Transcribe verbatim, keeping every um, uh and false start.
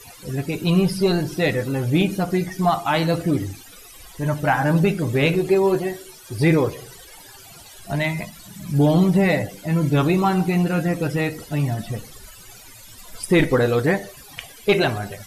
એટલે કે initial state એટલે વી સફિક્સમાં આઈ લખ્યું છે, તેનો પ્રારંભિક વેગ કેવો છે? ઝીરો છે. અને બોમ્બ છે એનું દ્રવ્યમાન કેન્દ્ર છે કશેક અહીંયા છે, સ્થિર પડેલો છે એટલા માટે.